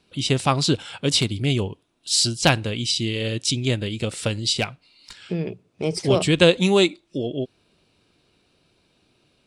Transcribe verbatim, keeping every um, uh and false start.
一些方式，而且里面有实战的一些经验的一个分享。嗯，没错。我觉得因为我我